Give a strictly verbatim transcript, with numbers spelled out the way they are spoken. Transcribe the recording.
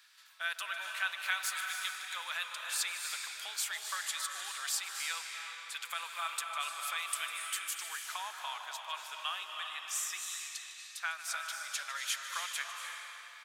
Uh, Donegal County Council has been given the go-ahead to proceed with a compulsory purchase order, C P O, to develop land in Ballymafane to a new two-storey car park as part of the nine million seed town centre regeneration project.